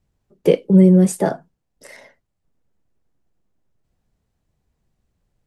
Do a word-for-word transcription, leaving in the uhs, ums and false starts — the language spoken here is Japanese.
って思いました。